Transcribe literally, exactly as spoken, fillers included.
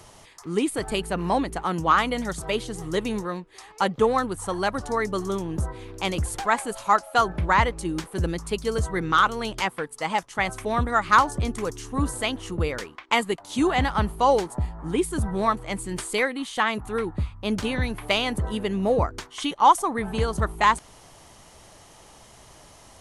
Lisa takes a moment to unwind in her spacious living room, adorned with celebratory balloons, and expresses heartfelt gratitude for the meticulous remodeling efforts that have transformed her house into a true sanctuary. As the Q and A unfolds, Lisa's warmth and sincerity shine through, endearing fans even more. She also reveals her fast